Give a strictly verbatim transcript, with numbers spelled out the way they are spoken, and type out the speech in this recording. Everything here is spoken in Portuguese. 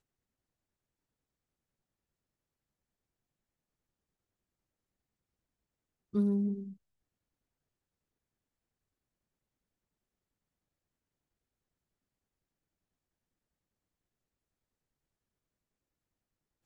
Hum,